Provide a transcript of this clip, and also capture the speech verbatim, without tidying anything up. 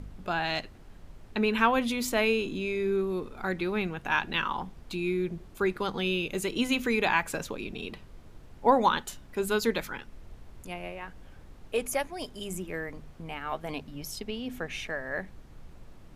But I mean, how would you say you are doing with that now? Do you frequently, is it easy for you to access what you need or want? Because those are different. Yeah, yeah, yeah. It's definitely easier now than it used to be, for sure.